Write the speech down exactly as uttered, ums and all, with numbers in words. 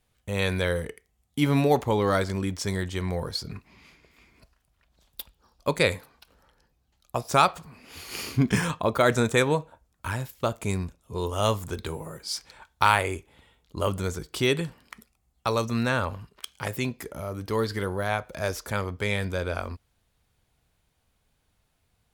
and their even more polarizing lead singer, Jim Morrison. Okay, up top, all cards on the table, I fucking love the Doors. I loved them as a kid. I love them now. I think uh, the Doors get a rap as kind of a band that um,